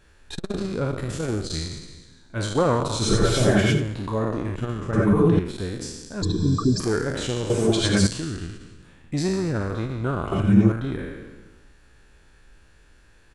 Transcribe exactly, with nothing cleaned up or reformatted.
to the uh, Confederacy, as well to suppress faction and to guard the internal tranquility of states, as to increase their external force and security, is in reality not a new idea.